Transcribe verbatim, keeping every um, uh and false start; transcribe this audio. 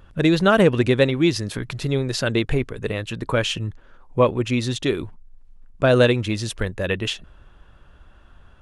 But he was not able to give any reasons for continuing the Sunday paper that answered the question, what would Jesus do, by letting Jesus print that edition.